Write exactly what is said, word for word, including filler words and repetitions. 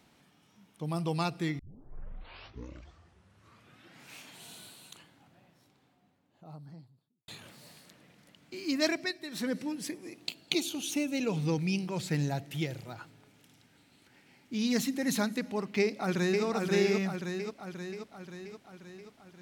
tomando mate. Amén. Y de repente se me puso, ¿qué sucede los domingos en la tierra? Y es interesante porque alrededor, alrededor, de, alrededor, alrededor, alrededor, alrededor, alrededor